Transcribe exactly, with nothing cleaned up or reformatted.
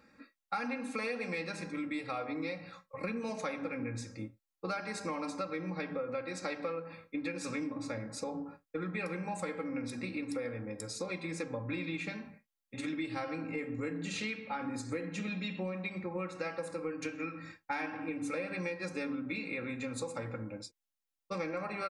And in flare images, it will be having a rim of hyper intensity. So that is known as the rim hyper, that is hyper intense rim sign. So there will be a rim of hyper intensity in flare images. So it is a bubbly lesion. It will be having a wedge shape, and this wedge will be pointing towards that of the ventricle, and in flare images there will be a regions of hyperintensity. So whenever you are